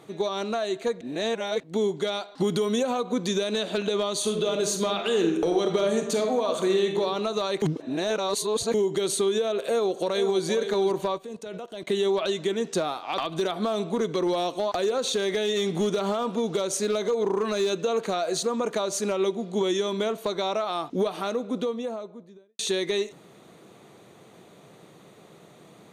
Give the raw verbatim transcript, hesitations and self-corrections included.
go'aana ay ka neeraag buuga gudoomiyaha gudidan ee xildhibaan Suudaan Ismaaciil oo warbaahinta u akhriyay go'aanada ay neeraasoo buuga sooyaal ee uu qoray wasiirka warfaafinta dhaqanka iyo wacyigelinta Cabdiraxmaan Guri Barwaaqo ayaa sheegay in guud ahaan buugaasi laga ururinayo dalka isla markaasina lagu gubayo meel fagaara ah waxaanu gudoomiyaha gudidan sheegay